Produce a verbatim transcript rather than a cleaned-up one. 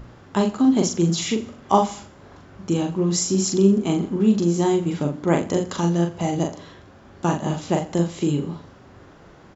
Icon has been stripped of their glossy lean and redesigned with a brighter colour palette but a flatter feel.